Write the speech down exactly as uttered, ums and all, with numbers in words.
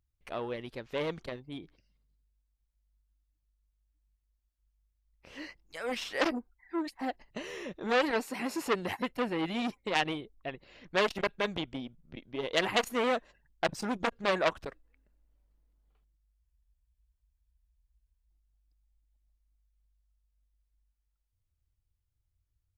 او يعني كان فاهم كان في يعني مش مش ماشي، بس حاسس ان حته زي دي يعني يعني ماشي باتمان بي بي, بي, بي يعني حاسس ان هي ابسولوت باتمان اكتر.